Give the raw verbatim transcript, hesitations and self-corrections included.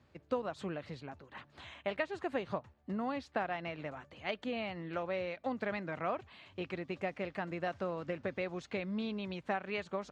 toda su legislatura. El caso es que Feijóo no estará en el debate. Hay quien lo ve un tremendo error y critica que el candidato del P P busque minimizar riesgos